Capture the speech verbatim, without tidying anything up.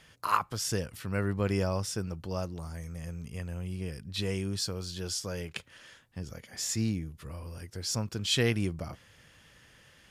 opposite from everybody else in the bloodline. And, you know, you get Jey Uso's just like, he's like, I see you, bro. Like, there's something shady about it.